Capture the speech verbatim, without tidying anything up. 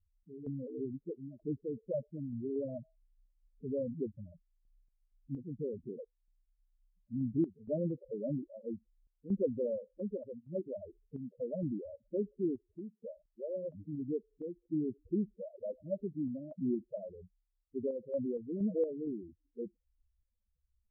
We're going to put in that research section, and we're, uh, we're going to get tonight. I'm looking forward to it. I mean, dude, we're going to Columbia. Think of the, think of the midwife in Columbia. Shakespeare's pizza. Where else can you get Shakespeare's pizza? Like, how could you not be excited to go to Columbia, win or lose? It's